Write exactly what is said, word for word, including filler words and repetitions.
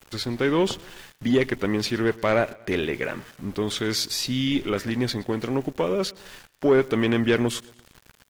sesenta y dos, vía que también sirve para Telegram. Entonces, si las líneas se encuentran ocupadas, puede también enviarnos